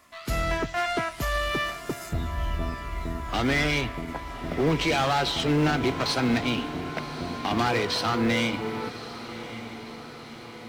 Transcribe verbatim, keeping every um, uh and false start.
हमें ऊंची आवाज सुनना भी पसंद नहीं। हमारे सामने